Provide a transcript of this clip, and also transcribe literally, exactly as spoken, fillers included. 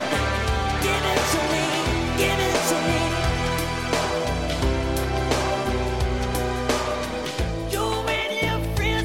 Give it to me, give it to me.